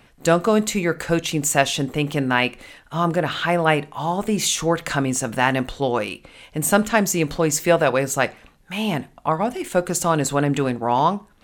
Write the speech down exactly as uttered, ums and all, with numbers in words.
Don't go into your coaching session thinking like, oh, I'm going to highlight all these shortcomings of that employee. And sometimes the employees feel that way. It's like, man, are all they focused on is what I'm doing wrong?